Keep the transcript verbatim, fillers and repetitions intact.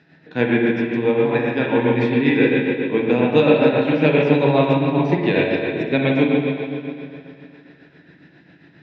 Kaybetme tuttular falan eskiden oyun neşeliydi. O daha da hani Türksel versiyonlarının altında toksik ya. Eskiden ben çok